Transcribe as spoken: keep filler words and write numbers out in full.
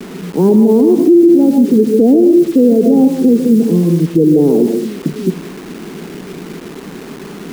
And now please welcome to the stage for your demonstration and delight.